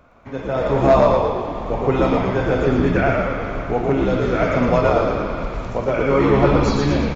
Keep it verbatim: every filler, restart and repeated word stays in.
محدثاتها وكل محدثة بدعة وكل بدعة ضلالة. وبعد، أيها المسلمون،